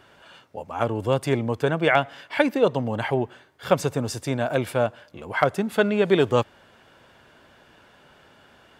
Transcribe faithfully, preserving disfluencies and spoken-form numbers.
ومعروضاته المتنوعة، حيث يضم نحو خمسة وستين ألف لوحة فنية بالإضافة